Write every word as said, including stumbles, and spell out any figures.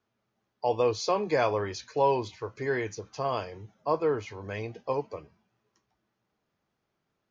Although some galleries closed for periods of time, others remained open.